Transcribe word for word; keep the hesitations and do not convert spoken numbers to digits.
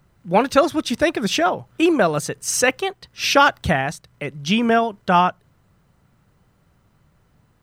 Want to tell us what you think of the show? Email us at second shotcast at gmail dot com.